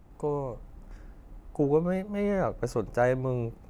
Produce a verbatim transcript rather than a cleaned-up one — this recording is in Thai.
ก็กูก็ไม่ไม่อยากไปสนใจมึง